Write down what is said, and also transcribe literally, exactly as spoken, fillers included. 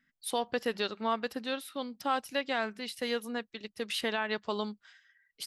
Sohbet ediyorduk, muhabbet ediyoruz. Konu tatile geldi. İşte yazın hep birlikte bir şeyler yapalım.